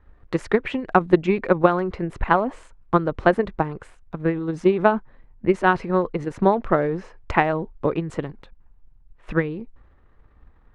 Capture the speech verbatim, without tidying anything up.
Description of the Duke of Wellington's palace on the pleasant banks of the Lusiva. This article is a small prose, tale, or incident. three.